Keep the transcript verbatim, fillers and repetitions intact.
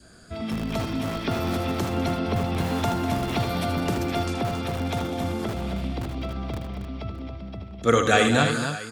Prodajna